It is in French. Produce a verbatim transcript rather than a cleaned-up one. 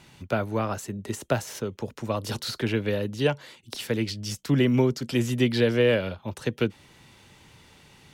pas avoir assez d'espace pour pouvoir dire tout ce que j'avais à dire et qu'il fallait que je dise tous les mots, toutes les idées que j'avais euh, en très peu de temps.